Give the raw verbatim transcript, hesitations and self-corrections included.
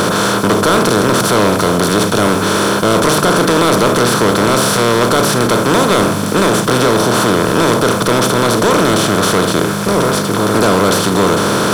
бэккантри, ну, в целом, как бы, здесь прям... Просто как это у нас, да, происходит? У нас локаций не так много, ну, в пределах Уфы. Ну, во-первых, потому что у нас горы не очень высокие. Ну, Уральские горы. Да, Уральские горы.